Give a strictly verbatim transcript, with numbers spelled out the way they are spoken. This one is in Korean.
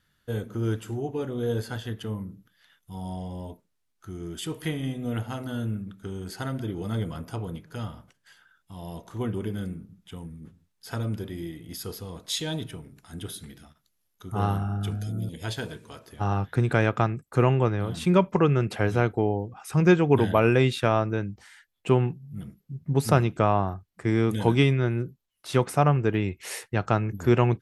네, 그 조호바르에 사실 좀, 어, 그 쇼핑을 하는 그 사람들이 워낙에 많다 보니까, 어, 그걸 노리는 좀 사람들이 있어서 치안이 좀 안 좋습니다. 그거는 좀 아, 당연히 하셔야 될 것 같아요. 아, 그니까 약간 그런 거네요. 네, 싱가포르는 잘 네, 살고 상대적으로 네, 말레이시아는 좀 음, 못 음, 사니까 그 거기에 네네, 있는 지역 사람들이 약간 음, 그런